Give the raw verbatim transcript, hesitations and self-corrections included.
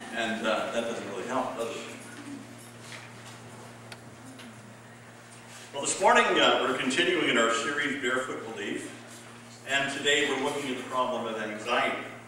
And uh, that doesn't really help, does it? Well, this morning uh, we're continuing in our series, Barefoot Belief, and today we're looking at the problem of anxiety.